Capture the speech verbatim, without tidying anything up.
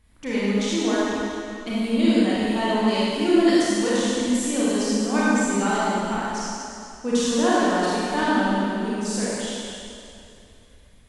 during which he worked, and he knew that he had only a few minutes in which to conceal this enormously valuable part, which would otherwise be found on him when he was searched.